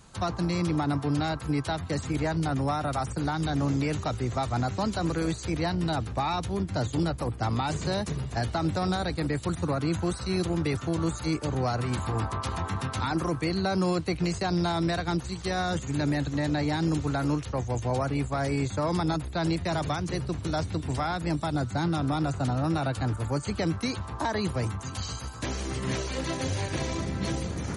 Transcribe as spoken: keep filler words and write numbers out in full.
Patni ni mana bunna nita ke Syrian na nuara rasalan na noniel ka biva vanaton tamru Syrian na babun tazuna to tamas tamtona rekembe full ruari pusi rumbe fulusi ruari fu andro bella no technician na merakamtika Julia Mendrena yan numbulanul trovovawari vai so manantani fiarabande tu plus tu vavy ampanajana no anasana no arakan vovotsika amty arriva ity